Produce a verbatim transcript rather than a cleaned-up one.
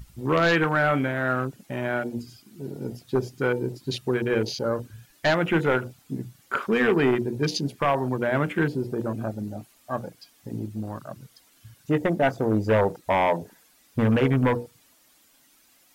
right around there, and it's just uh, it's just what it is. So amateurs are clearly, the distance problem with amateurs is they don't have enough of it. They need more of it. Do you think that's a result of, you know, maybe most